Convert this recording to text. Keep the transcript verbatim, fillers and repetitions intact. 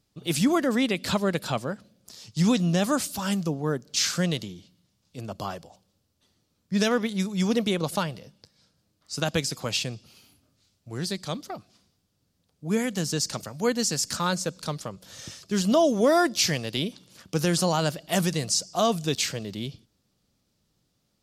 If you were to read it cover to cover, you would never find the word Trinity in the Bible. You never be, you, you wouldn't be able to find it. So that begs the question, where does it come from? Where does this come from? Where does this concept come from? There's no word Trinity, but there's a lot of evidence of the Trinity